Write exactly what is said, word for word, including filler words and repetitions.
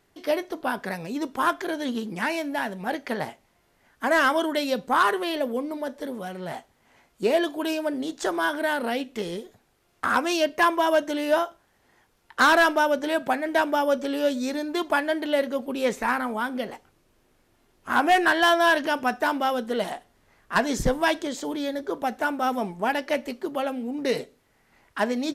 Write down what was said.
கெடுத்து பார்க்குறாங்க. இது பார்க்குறது நியாயம்தான், அது மறுக்கலை. ஆனால் அவருடைய பார்வையில் ஒன்று மாத்திரம் வரல. ஏழு கூடியவன் நீச்சமாகிறான், ரைட்டு. அவன் எட்டாம் பாவத்திலேயோ ஆறாம் பாவத்திலேயோ பன்னெண்டாம் பாவத்திலேயோ இருந்து பன்னெண்டில் இருக்கக்கூடிய ஸ்தானம் வாங்கலை. அவன் நல்லா தான் இருக்கான் பத்தாம் பாவத்தில். அது செவ்வாய்க்கு சூரியனுக்கு பத்தாம் பாவம், வடக்க திக்கு பலம் உண்டு. அது நீ